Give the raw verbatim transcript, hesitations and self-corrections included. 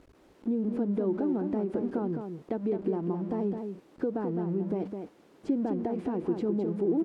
Nhưng phần đầu các ngón tay vẫn còn, đặc biệt là móng tay, cơ bản là nguyên vẹn. Trên bàn tay phải của Châu Mộng Vũ